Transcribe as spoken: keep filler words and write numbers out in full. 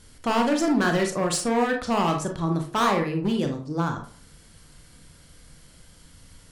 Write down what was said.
Fathers and mothers are sore clogs upon the fiery wheel of love.